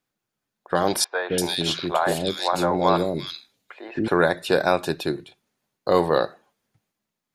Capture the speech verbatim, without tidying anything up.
Ground station Flight one oh one. Please correct your altitude. Over.